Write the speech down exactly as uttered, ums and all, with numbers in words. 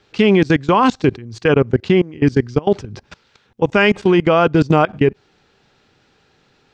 king is exhausted instead of the king is exalted. Well, thankfully, God does not get